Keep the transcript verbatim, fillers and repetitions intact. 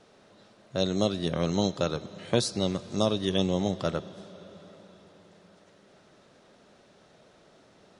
المرجع والمنقلب، حسن مرجع ومنقلب.